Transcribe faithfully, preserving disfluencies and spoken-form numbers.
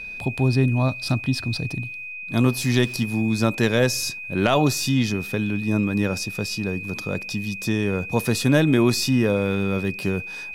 proposer une loi simpliste comme ça a été dit. Un autre sujet qui vous intéresse, là aussi je fais le lien de manière assez facile avec votre activité euh, professionnelle, mais aussi euh, avec euh,